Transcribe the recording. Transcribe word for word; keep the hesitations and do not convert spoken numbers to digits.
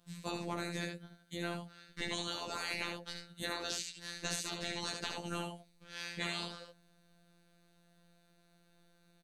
But what I did, you know, people know that I know, you know, there's, there's some people that don't know, you know.